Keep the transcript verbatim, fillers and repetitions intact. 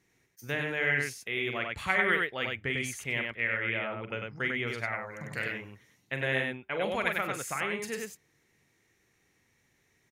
Then there's a like pirate like base camp area with a radio tower and everything. Okay. And then at one point I found a scientist